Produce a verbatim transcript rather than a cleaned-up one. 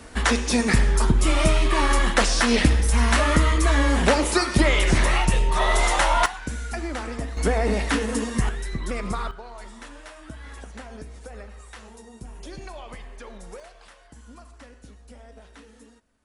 짙은 어깨가 다시 살아나 Once again Everybody ready Me and my boys Smell it, feel it You know how we do it Must get together